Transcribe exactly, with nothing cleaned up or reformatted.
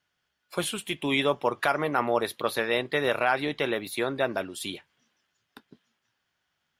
Fue sustituido por Carmen Amores procedente de Radio y Televisión de Andalucía.